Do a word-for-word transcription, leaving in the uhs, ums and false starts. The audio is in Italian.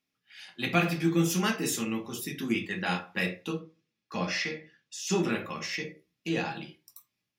Le parti più consumate sono costituite da petto, cosce, sovracosce e ali.